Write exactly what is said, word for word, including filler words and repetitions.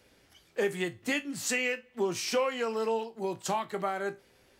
If you didn't see it, we'll show you a little. We'll talk about it.